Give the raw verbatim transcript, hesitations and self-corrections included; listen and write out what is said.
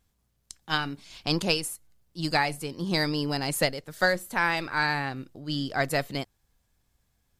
Um, in case you guys didn't hear me when I said it the first time, um, we are definitely